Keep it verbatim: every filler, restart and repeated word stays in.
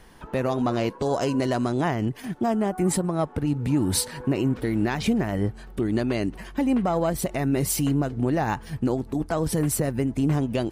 Pero ang mga ito ay nalamangan nga natin sa mga previews na international tournament. Halimbawa sa M S C Magmula noong two thousand seventeen hanggang